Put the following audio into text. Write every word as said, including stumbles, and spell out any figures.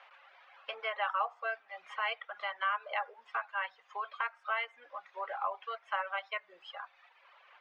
In der darauffolgenden Zeit unternahm er umfangreiche Vortragsreisen und wurde Autor zahlreicher Bücher.